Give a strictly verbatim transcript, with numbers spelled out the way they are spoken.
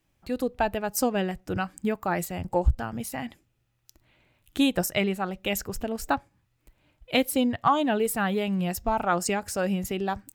Jutut pätevät sovellettuna jokaiseen kohtaamiseen. Kiitos Elisalle keskustelusta. Etsin aina lisää jengiä sparrausjaksoihin, sillä